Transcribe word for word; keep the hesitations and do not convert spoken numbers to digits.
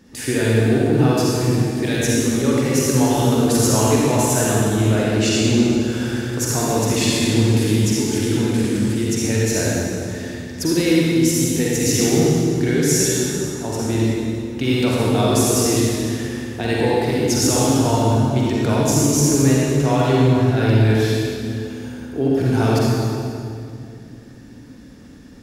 Für ein Opernhaus, für, für ein Sinfonieorchester machen, dann muss das angepasst sein an die jeweilige Stimmung. Das kann dann zwischen vierhundertvierzig und vierhundertfünfundvierzig Hertz sein. Zudem ist die Präzision größer, also wir gehen davon aus, dass wir eine Glocke im Zusammenhang mit dem ganzen Instrumentarium einer Opernhaus